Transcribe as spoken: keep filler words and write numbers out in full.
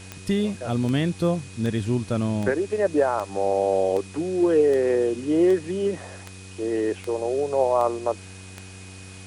Al momento ne risultano? Feriti ne abbiamo due lievi, che sono uno al